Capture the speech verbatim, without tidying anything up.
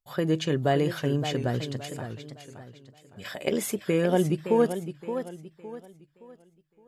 מיוחדת של בעלי חיים שבה השתתפה. מיכאל סיפר על ביקורת